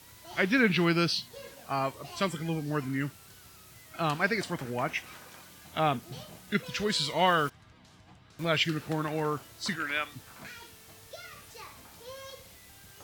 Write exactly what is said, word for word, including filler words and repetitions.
I did enjoy this. Uh, sounds like a little bit more than you. Um, I think it's worth a watch. Um, if the choices are Last Unicorn or Secret M,